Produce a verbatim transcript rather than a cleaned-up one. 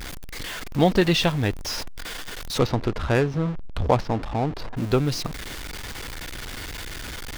Montée des Charmettes, soixante-treize, trois cent trente Domessin.